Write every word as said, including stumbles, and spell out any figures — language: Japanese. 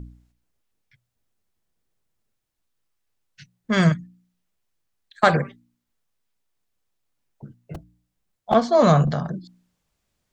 うん。春。あ、そうなんだ。